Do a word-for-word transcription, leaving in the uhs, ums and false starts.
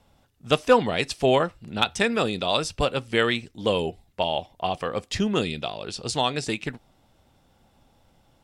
the film rights for not ten million dollars, but a very low ball offer of two million dollars, as long as they could